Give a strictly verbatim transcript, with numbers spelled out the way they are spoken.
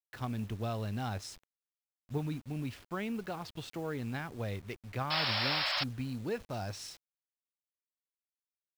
come and dwell in us. When we when we frame the gospel story in that way, that God wants to be with us,